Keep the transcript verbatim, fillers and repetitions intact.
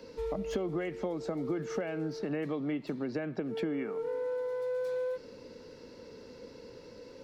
I'm so grateful some good friends enabled me to present them to you.